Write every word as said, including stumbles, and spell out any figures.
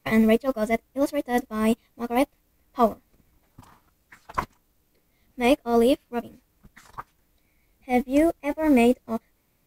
and Rachel Gossett, illustrated by Margaret Powell. Make a leaf rubbing. Have you ever made a